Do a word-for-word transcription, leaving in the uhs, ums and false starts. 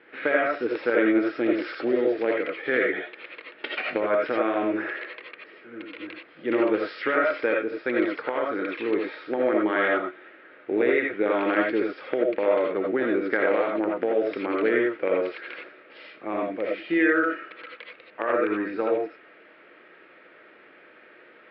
fastest setting, this thing squeals like a pig. But, um, you know, the stress that this thing is causing is really slowing my uh, lathe down. I just hope uh, the wind has got a lot more bolts than my lathe does. Um, but here are the results